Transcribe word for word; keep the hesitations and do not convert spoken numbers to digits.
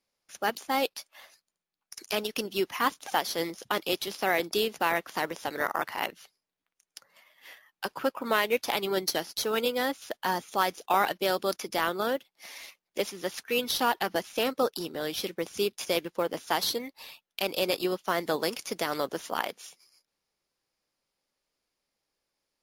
website, and you can view past sessions on H S R N D's VIREX Cyber Seminar Archive. A quick reminder to anyone just joining us, uh, slides are available to download. This is a screenshot of a sample email you should have received today before the session, and in it you will find the link to download the slides.